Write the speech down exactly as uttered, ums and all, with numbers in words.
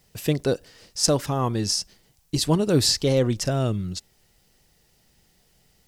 I think that self-harm is is one of those scary terms.